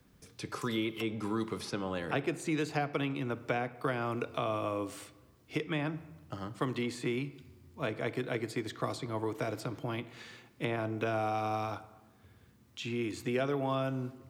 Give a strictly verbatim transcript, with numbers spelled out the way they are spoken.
to create a group of similarity. I could see this happening in the background of Hitman uh-huh. from D C. Like I could I could see this crossing over with that at some point. And uh, geez, the other one